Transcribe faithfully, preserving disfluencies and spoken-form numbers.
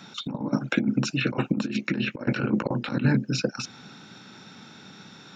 Aber finden sich offensichtlich weitere Bauteile des ersten